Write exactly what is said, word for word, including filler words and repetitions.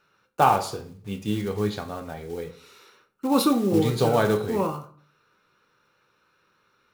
大神，你第一个会想到哪一位？如果是我，古今中外都可以。